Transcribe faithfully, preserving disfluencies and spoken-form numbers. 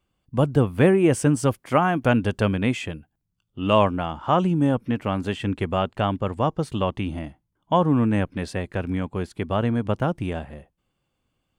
but the very essence of triumph and determination. Lorna हाल ही में अपने transition के बाद काम पर वापस लौटी हैं और उन्होंने अपने सहकर्मियों को इसके बारे में बता दिया है।